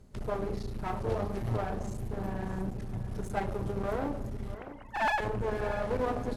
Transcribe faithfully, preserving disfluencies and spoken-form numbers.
Polish couple of requests uh, to cycle the world. And uh, we want to